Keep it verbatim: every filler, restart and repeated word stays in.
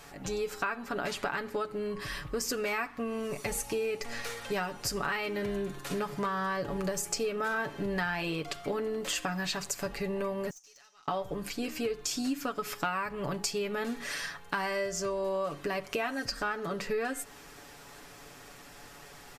die Fragen von euch beantworten, wirst du merken, es geht ja zum einen nochmal um das Thema Neid und Schwangerschaftsverkündung. Es geht aber auch um viel, viel tiefere Fragen und Themen. Also bleib gerne dran und hörst.